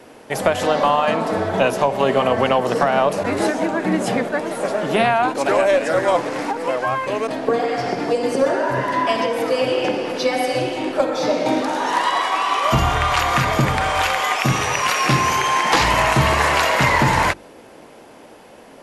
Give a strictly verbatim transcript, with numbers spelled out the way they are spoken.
Special in mind that's hopefully going to win over the crowd. Are you sure people are going to cheer for us? Yeah. Go ahead. You're welcome. Brent Windsor and his date, Jesse Cruikshank.